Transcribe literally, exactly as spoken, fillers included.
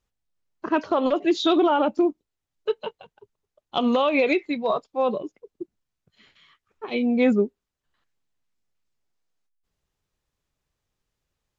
هتخلصي الشغل على طول. الله، يا ريت يبقوا اطفال اصلا. هينجزوا.